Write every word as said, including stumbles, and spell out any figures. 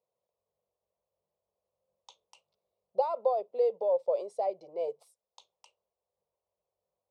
Dat boy play ball for inside the net.